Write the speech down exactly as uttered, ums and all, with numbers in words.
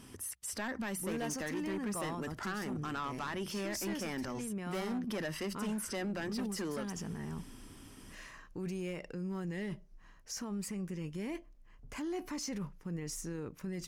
Start by saving thirty-three percent with Prime on all body care and candles. Then get a fifteen stem bunch of tulips. 우리의 응원을 수험생들에게 텔레파시로 보낼 수, 보내주